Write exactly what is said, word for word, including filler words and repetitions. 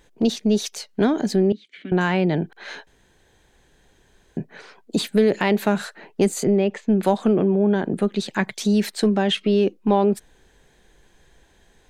Nicht nicht, ne? Also nicht verneinen. Ich will einfach jetzt in den nächsten Wochen und Monaten wirklich aktiv zum Beispiel morgens